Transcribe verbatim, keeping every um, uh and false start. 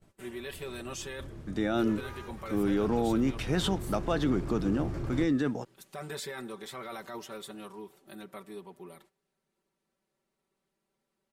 대한 그 여론이 계속 나빠지고 있거든요. 그게 이제 뭐 están deseando que salga la causa del señor Ruz en el Partido Popular.